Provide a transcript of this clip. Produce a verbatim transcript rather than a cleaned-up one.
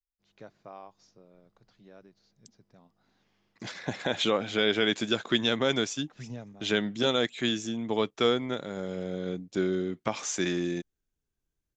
Kika Farce, euh, Cotriade, et, tout- et cetera. Genre, j'a- J'allais te dire Queen Yaman aussi. Queen Yaman. J'aime bien la cuisine bretonne euh, de par ses,